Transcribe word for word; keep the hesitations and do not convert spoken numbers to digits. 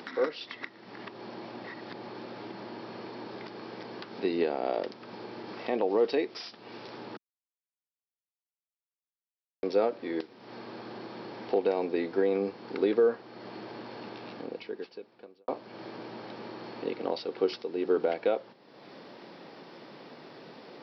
first. The uh, handle rotates. Comes out, you pull down the green lever and the trigger tip comes out. And you can also push the lever back up.